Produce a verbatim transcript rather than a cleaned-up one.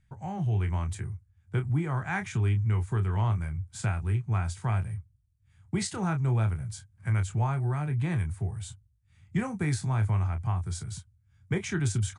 we're all holding on to, that we are actually no further on than, sadly, last Friday. We still have no evidence, and that's why we're out again in force. You don't base life on a hypothesis. Make sure to subscribe.